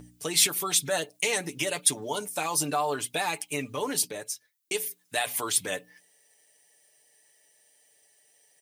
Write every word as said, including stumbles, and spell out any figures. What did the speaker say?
Place your first bet and get up to one thousand dollars back in bonus bets if that first bet